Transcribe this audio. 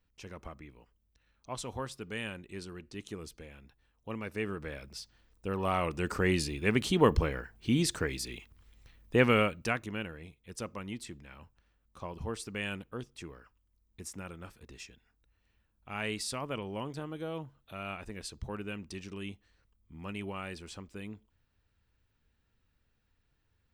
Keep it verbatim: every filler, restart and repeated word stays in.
check out Pop Evil. Also, Horse the Band is a ridiculous band. One of my favorite bands. They're loud. They're crazy. They have a keyboard player. He's crazy. They have a documentary. It's up on YouTube now called Horse the Band Earth Tour. It's Not Enough Edition. I saw that a long time ago. Uh, I think I supported them digitally, money-wise or something.